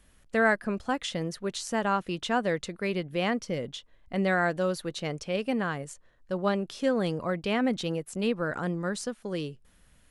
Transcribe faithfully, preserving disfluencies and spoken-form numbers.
There are complexions which set off each other to great advantage, and there are those which antagonize, the one killing or damaging its neighbor unmercifully.